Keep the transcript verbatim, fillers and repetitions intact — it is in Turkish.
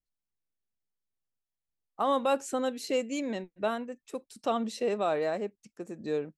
Ama bak sana bir şey diyeyim mi? Bende çok tutan bir şey var ya. Hep dikkat ediyorum.